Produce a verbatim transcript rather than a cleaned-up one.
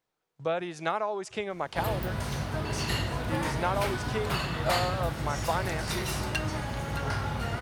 but he's not always king of my calendar. He's not always king uh, of my finances.